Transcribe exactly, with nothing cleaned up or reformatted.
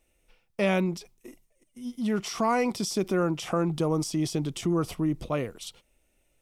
And you're trying to sit there and turn Dylan Cease into two or three players.